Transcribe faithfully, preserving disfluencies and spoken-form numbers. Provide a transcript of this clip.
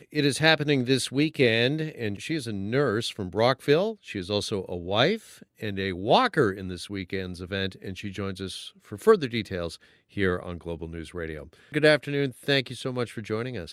It is happening this weekend, and she is a nurse from Brockville. She is also a wife and a walker in this weekend's event, and she joins us for further details here on Global News Radio. Good afternoon. Thank you so much for joining us.